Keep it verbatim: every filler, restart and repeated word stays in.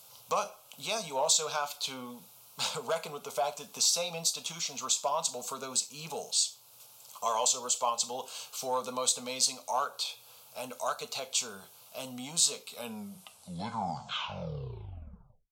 But, yeah, you also have to reckon with the fact that the same institutions responsible for those evils are also responsible for the most amazing art and architecture and music and literature.